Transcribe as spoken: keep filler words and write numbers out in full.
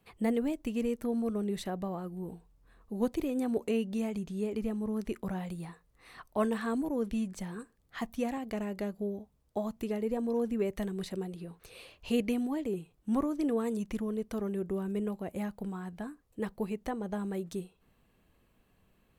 na nĩ wetigĩrĩtwo mũno nĩ ũcamba waguo. Gũtirĩ nyamũ ĩngĩaririe rĩrĩa mũrũthi ũraria. Ona ha mũrũthi nja, hatiarangarangagwo o tiga rĩrĩa mũrũthi wetana mũcemanio. Hĩndĩ ĩmwe rĩ, mũrũthi nĩ wanyitirwo nĩ toro nĩ ũndũ wa mĩnoga ya kũmatha na kũhĩta mathaa maingĩ.